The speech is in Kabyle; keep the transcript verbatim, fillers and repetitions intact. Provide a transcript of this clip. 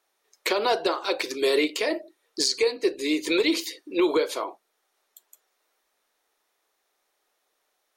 Kanada akked Marikan zgant-d di Temrikt n Ugafa.